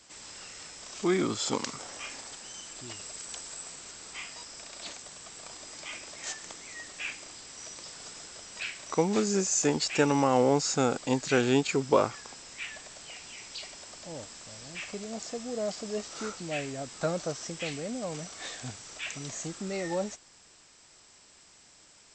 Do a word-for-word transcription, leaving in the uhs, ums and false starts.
Wilson. Como você se sente tendo uma onça entre a gente e o barco? Oh, eu não queria uma segurança desse tipo, mas tanto assim também não, né? Me sinto meio agora.